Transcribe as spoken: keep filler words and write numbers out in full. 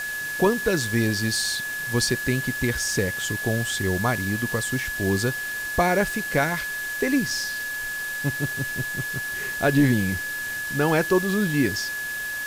Quantas vezes você tem que ter sexo com o seu marido, com a sua esposa, para ficar feliz? Adivinhe, não é todos os dias.